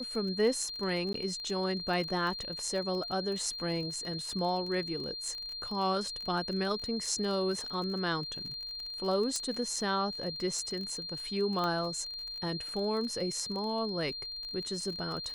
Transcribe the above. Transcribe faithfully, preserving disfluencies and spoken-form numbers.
from this spring is joined by that of several other springs and small rivulets, caused by the melting snows on the mountain, flows to the south a distance of a few miles, and forms a small lake which is about